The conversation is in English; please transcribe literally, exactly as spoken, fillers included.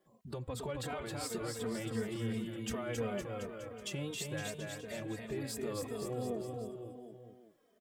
Don Pascual Chavez, Director Major, he tried to change that, and with this, the whole